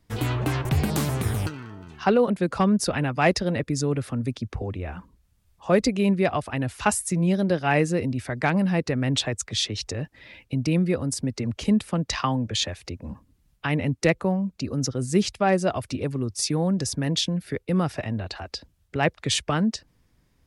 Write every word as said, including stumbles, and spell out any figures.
Hallo und willkommen zu einer weiteren Episode von Wikipedia. Heute gehen wir auf eine faszinierende Reise in die Vergangenheit der Menschheitsgeschichte, indem wir uns mit dem Kind von Taung beschäftigen. Eine Entdeckung, die unsere Sichtweise auf die Evolution des Menschen für immer verändert hat. Bleibt gespannt.